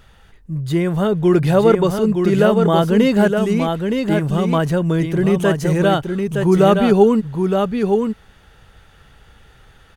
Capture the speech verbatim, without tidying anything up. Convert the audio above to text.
जेव्हा गुडघ्यावर बसून तिला मागणी घातली मागणी तेव्हा माझ्या मैत्रिणीचा चेहरा गुलाबी होऊन गुलाबी होऊन